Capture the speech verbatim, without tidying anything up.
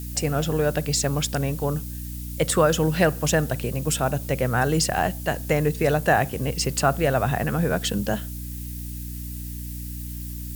Siinä olisi ollut jotakin semmoista, niin kuin, että sua olisi ollut helppo sen takia niin kuin saada tekemään lisää, että tee nyt vielä tämäkin, niin sit saat vielä vähän enemmän hyväksyntää.